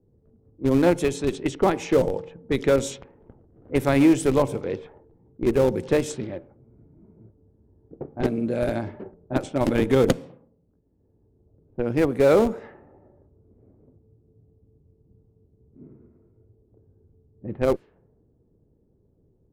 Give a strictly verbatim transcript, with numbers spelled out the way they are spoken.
you'll notice that it's quite short, because if I used a lot of it, you'd all be tasting it. And uh, that's not very good. So here we go. It helps.